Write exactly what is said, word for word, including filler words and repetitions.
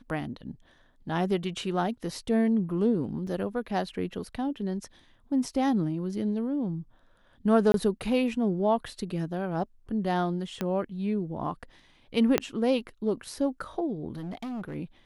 Brandon. Neither did she like the stern gloom that overcast Rachel's countenance when Stanley was in the room, nor those occasional walks together up and down the short yew walk, in which Lake looked so cold and angry